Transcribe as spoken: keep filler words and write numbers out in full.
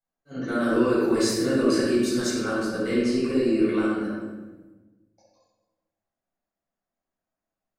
Entrenador eqüestre dels equips nacionals de Bèlgica i Irlanda.